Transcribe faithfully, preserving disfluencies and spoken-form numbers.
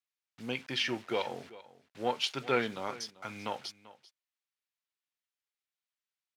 Make this your goal. Watch the donut and not